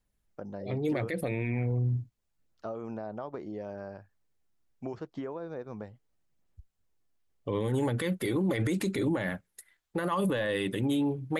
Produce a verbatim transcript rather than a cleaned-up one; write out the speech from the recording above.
Phần này Ờ, nhưng mà chưa. cái phần Ừ, là nó bị ờ, mua suất chiếu ấy vậy mà mày. ừ, nhưng mà cái kiểu mày biết cái kiểu mà nó nói về tự nhiên mấy